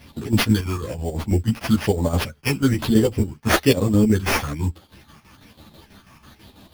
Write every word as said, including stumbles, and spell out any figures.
internettet og vores mobiltelefoner, altså alt hvad vi klikker på, der sker der noget med det samme.